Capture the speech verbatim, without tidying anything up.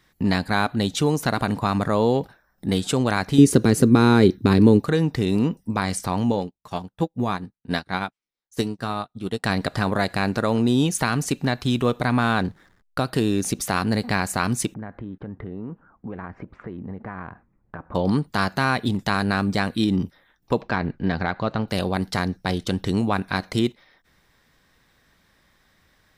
นะครับในช่วงสารพันความรู้ในช่วงเวลาที่สบายๆบ่ายโมงครึ่งถึงบ่ายสองโมงของทุกวันนะครับซึ่งก็อยู่ด้วยกันกับทางรายการตรงนี้สามสิบนาทีโดยประมาณก็คือ สิบสามนาฬิกาสามสิบนาทีจนถึงเวลา สิบสี่นาฬิกากับผมตาต้าอินตานามยางอินพบกันนะครับก็ตั้งแต่วันจันทร์ไปจนถึงวันอาทิตย์